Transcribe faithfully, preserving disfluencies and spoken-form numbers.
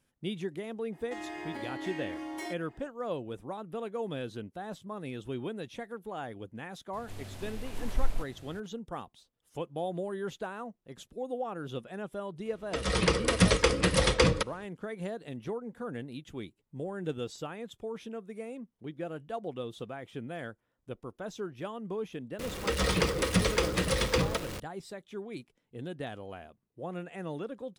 Need your gambling fix? We've got you there. Enter Pit Row with Rod Villagomez and Fast Money as we win the checkered flag with NASCAR, Xfinity, and truck race winners and props. Football more your style? Explore the waters of N F L D F S and D F S with Brian Craighead and Jordan Kernan each week. More into the science portion of the game? We've got a double dose of action there. The Professor John Bush and Dennis Michael and dissect your week in the Data Lab. Want an analytical